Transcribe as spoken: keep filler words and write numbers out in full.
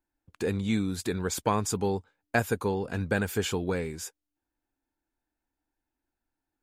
and used in responsible, ethical, and beneficial ways.